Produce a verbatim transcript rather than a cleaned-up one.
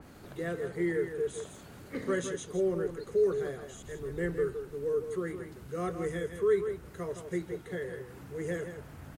gather here at this precious corner at the courthouse and remember the word freedom. God, we have freedom because people care. We have